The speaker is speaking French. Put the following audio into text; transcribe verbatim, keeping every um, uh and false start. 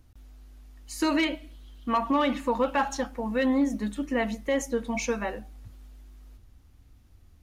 Sauvé! Maintenant il faut repartir pour Venise de toute la vitesse de ton cheval.